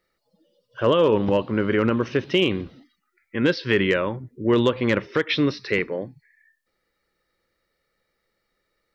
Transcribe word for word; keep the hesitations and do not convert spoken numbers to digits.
Hello and welcome to video number fifteen. In this video, we're looking at a frictionless table